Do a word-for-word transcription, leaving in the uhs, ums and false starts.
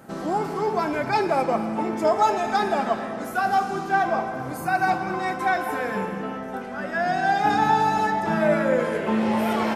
Uvuka nekandaba, umjoba nekandaba, usala kutshelwa, usala kunethezela.